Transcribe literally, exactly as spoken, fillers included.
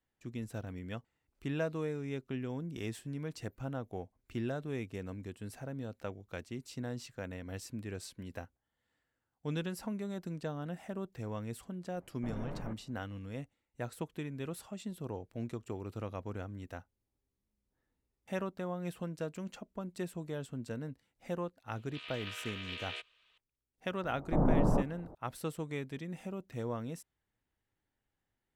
죽인 사람이며 빌라도에 의해 끌려온 예수님을 재판하고 빌라도에게 넘겨준 사람이었다고까지 지난 시간에 말씀드렸습니다. 오늘은 성경에 등장하는 헤롯 대왕의 손자 두 명을 잠시 나눈 후에 약속드린 대로 서신서로 본격적으로 들어가 보려 합니다. 헤롯 대왕의 손자 중 첫 번째 소개할 손자는 헤롯 아그리파 일 세입니다. 헤롯 아그리파 일 세는 앞서 소개해드린 헤롯 대왕의